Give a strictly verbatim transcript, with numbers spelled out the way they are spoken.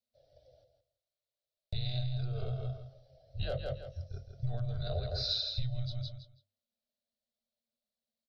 And, uh, yeah, yeah, Northern Alex, he was, was